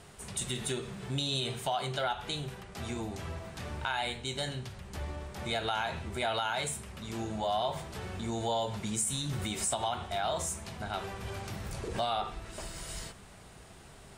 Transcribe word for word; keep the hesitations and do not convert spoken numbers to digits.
me for interrupting you. I didn't realize realize you were you were busy with someone else นะครับก็